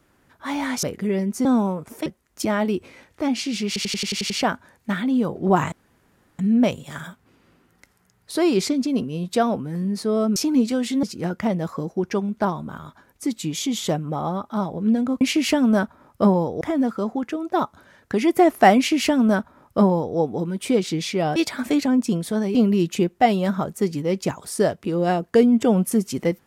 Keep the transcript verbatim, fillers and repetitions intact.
哎呀，每个人这种费家里，但事实上哪里有完美啊？所以圣经里面教我们说，心里就是自己要看得合乎中道嘛，自己是什么啊？我们能够事上呢，哦，我看得合乎中道，可是在凡事上呢，哦，我我们确实是要非常非常紧缩的尽力去扮演好自己的角色，比如要耕种自己的